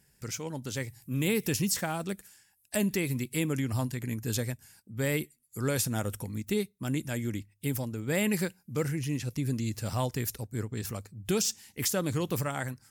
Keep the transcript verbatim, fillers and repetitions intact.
persoon om te zeggen, nee, het is niet schadelijk. En tegen die één miljoen handtekeningen te zeggen, wij luisteren naar het comité, maar niet naar jullie. Een van de weinige burgerinitiatieven die het gehaald heeft op Europees vlak. Dus, ik stel me grote vragen,